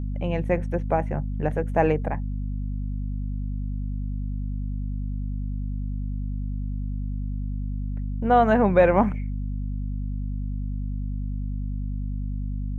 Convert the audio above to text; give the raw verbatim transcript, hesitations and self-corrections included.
en el sexto espacio, la sexta letra. No, no es un verbo.